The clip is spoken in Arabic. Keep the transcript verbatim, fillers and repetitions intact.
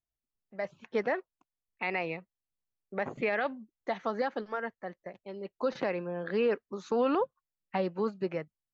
بس كده. عينيا. بس يا رب تحفظيها في المرة الثالثة ان الكشري من غير اصوله هيبوظ بجد.